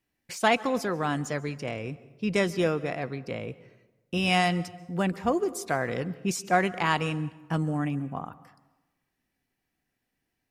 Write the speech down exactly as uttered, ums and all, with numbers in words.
cycles or runs every day. He does yoga every day. And when COVID started, he started adding a morning walk.